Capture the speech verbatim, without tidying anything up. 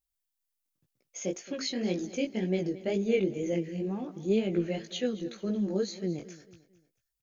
Cette fonctionnalité permet de pallier le désagrément lié à l'ouverture de trop nombreuses fenêtres.